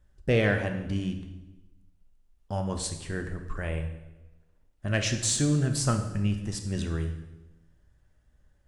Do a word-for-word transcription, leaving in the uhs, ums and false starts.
Bear had indeed almost secured her prey, and I should soon have sunk beneath this misery.